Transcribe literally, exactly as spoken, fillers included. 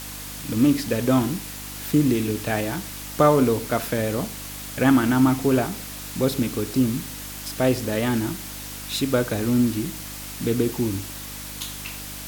Lumix Dadon, Philly Lutaya, Paulo Cafero, Rama Namakula, Boss Mikotim, Spice Diana, Shiba Karunji, Bebe Cool.